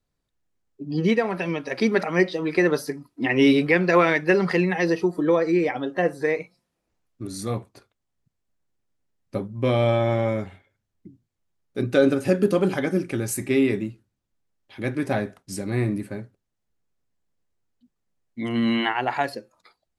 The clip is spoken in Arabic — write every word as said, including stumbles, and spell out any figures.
جديده مت... مت... اكيد ما اتعملتش قبل كده، بس يعني جامده قوي، ده اللي مخليني عايز اشوف اللي هو ايه عملتها ازاي. بالظبط. طب آه، انت انت بتحب طب الحاجات الكلاسيكية دي، الحاجات بتاعت زمان دي، فاهم؟ مم، على حسب.